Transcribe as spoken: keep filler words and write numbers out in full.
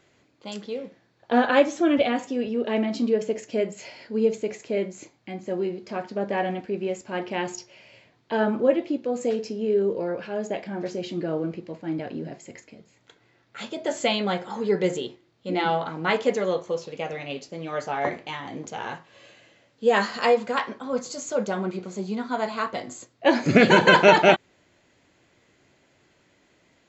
Thank you. Uh, I just wanted to ask you, you, I mentioned you have six kids. We have six kids, and so we've talked about that on a previous podcast. Um, what do people say to you, or how does that conversation go when people find out you have six kids? I get the same, like, oh, you're busy. You know, um, my kids are a little closer together in age than yours are, and uh, yeah, I've gotten, oh, it's just so dumb when people say, you know how that happens?